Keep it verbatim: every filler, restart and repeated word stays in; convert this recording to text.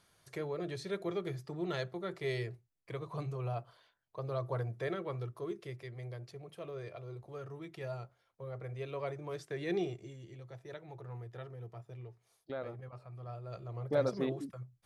Es que bueno, yo sí recuerdo que estuve una época que creo que cuando la, cuando la cuarentena, cuando el COVID, que, que me enganché mucho a lo de, a lo del cubo de Rubik y a, porque aprendí el logaritmo este bien y, y, y lo que hacía era como cronometrármelo para hacerlo, para Claro, irme bajando la, la, la marca. claro, Eso me sí. gusta.